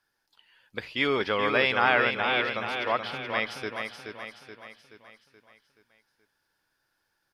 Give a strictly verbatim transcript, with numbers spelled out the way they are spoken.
The huge overlaying iron age construction makes it